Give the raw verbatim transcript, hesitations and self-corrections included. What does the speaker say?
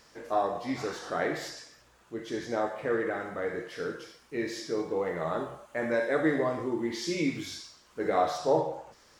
of Jesus Christ, which is now carried on by the church, is still going on, and that everyone who receives the gospel